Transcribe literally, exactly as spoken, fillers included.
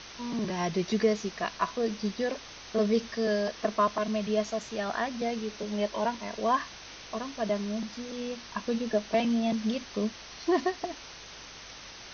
Mmm, nggak ada juga sih, Kak. Aku jujur lebih ke terpapar media sosial aja gitu, ngeliat orang kayak, "Wah, orang pada nge-gym, aku juga pengen," gitu.